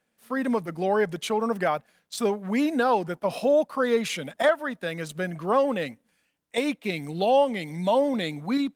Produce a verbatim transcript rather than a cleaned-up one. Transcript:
freedom of the glory of the children of God. So we know that the whole creation, everything has been groaning, aching, longing, moaning, weeping